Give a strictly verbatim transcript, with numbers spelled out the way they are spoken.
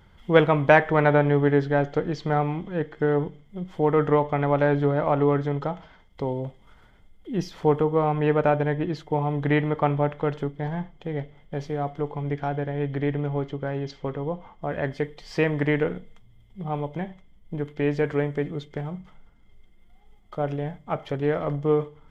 Welcome back to another new videos guys. तो इसमें हम एक फ़ोटो ड्रॉ करने वाला है जो है अल्लू अर्जुन का। तो इस फ़ोटो को हम ये बता दे रहे हैं कि इसको हम ग्रिड में कन्वर्ट कर चुके हैं। ठीक है, जैसे आप लोग को हम दिखा दे रहे हैं ग्रिड में हो चुका है इस फ़ोटो को, और एग्जैक्ट सेम ग्रिड हम अपने जो पेज है ड्राइंग पेज उस पर हम कर लिए। अब चलिए अब